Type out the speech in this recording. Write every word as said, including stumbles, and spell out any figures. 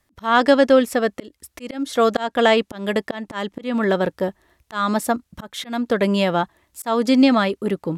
ഭാഗവതോത്സവത്തിൽ സ്ഥിരം ശ്രോതാക്കളായി പങ്കെടുക്കാൻ താൽപര്യമുള്ളവർക്ക് താമസം ഭക്ഷണം തുടങ്ങിയവ സൗജന്യമായി ഒരുക്കും